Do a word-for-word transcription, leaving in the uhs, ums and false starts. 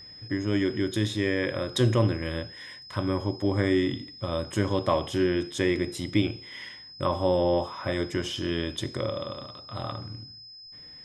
比如说有有这些呃症状的人，他们会不会呃最后导致这一个疾病？然后还有就是这个呃